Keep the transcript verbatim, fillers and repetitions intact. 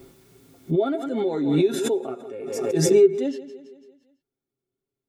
One of the more useful updates is the addition